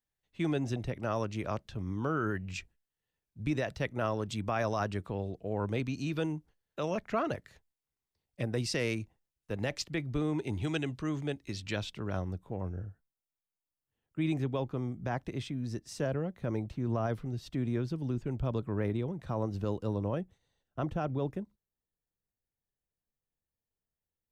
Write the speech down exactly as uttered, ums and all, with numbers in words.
humans and technology ought to merge, be that technology biological or maybe even electronic. And they say the next big boom in human improvement is just around the corner. Greetings and welcome back to Issues Etc., coming to you live from the studios of Lutheran Public Radio in Collinsville, Illinois. I'm Todd Wilkin.